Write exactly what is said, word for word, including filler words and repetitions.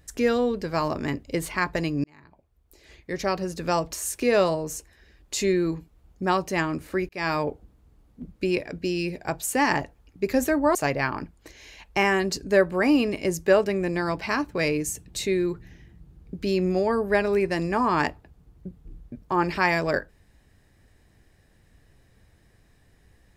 Skill development is happening now. Your child has developed skills to melt down, freak out, be, be upset because their world's upside down. And their brain is building the neural pathways to be more readily than not on high alert.